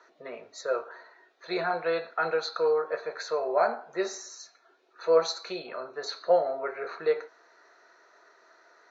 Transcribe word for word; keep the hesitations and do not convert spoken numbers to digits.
name. So three hundred underscore F X O one, this first key on this phone will reflect